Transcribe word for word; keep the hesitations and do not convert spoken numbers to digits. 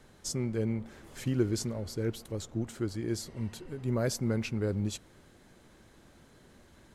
Denn viele wissen auch selbst, was gut für sie ist und die meisten Menschen werden nicht